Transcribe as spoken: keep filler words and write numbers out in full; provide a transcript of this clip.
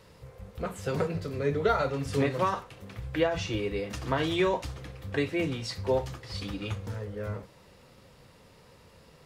Mazza quanto mi hai educato, insomma. Mi fa piacere, ma io preferisco Siri. Aia.